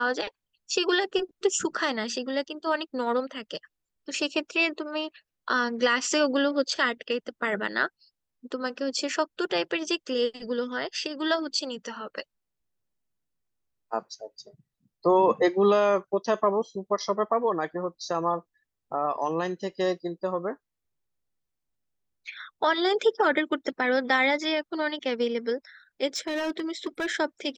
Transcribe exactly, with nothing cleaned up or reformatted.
পাওয়া যায়, সেগুলা কিন্তু শুকায় না, সেগুলা কিন্তু অনেক নরম থাকে। তো সেক্ষেত্রে তুমি আহ গ্লাসে ওগুলো হচ্ছে আটকাইতে পারবা না। তোমাকে হচ্ছে শক্ত টাইপের যে ক্লে গুলো হয় সেগুলো হচ্ছে নিতে হবে। আচ্ছা আচ্ছা। তো এগুলা কোথায় পাবো, সুপার শপে পাবো নাকি হচ্ছে আমার অনলাইন থেকে কিনতে হবে? অনলাইন থেকে অর্ডার করতে পারো, দারাজে এখন অনেক অ্যাভেলেবল। এছাড়াও তুমি সুপার শপ থেকে